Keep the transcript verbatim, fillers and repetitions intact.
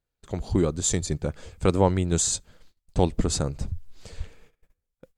kom sju, det syns inte för att det var minus tolv procent.